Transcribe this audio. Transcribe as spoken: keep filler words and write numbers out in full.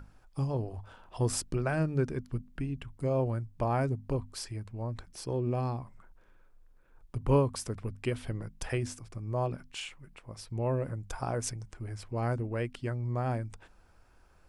Oh, how splendid it would be to go and buy the books he had wanted so long. The books that would give him a taste of the knowledge which was more enticing to his wide-awake young mind